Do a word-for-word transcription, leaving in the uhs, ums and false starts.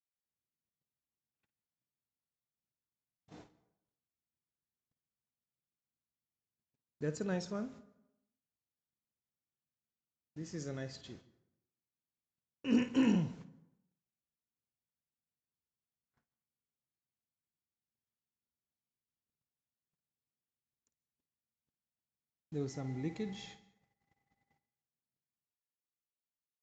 That's a nice one. This is a nice chip. There was some leakage.